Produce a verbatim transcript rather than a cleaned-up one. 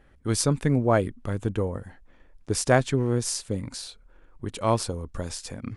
It was something white by the door, the statue of a sphinx, which also oppressed him.